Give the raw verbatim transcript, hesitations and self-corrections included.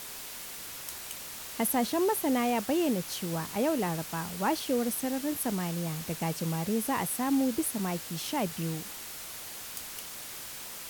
Hasashen masana ya bayyana cewa a yau Laraba washewar sararin samaniya da gajimare za a samu bisa maki sha biyu.